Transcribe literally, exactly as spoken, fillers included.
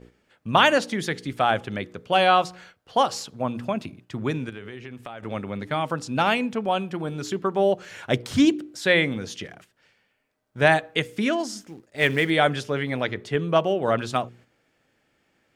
Minus two sixty-five to make the playoffs, plus one twenty to win the division, five to one to win the conference, nine to one to win the Super Bowl. I keep saying this, Jeff, that it feels, and maybe I'm just living in like a Tim bubble where I'm just not